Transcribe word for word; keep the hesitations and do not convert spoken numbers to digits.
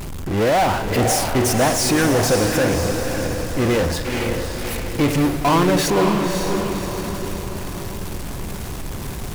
Yeah, it's, it's that serious of a thing. It is. If you honestly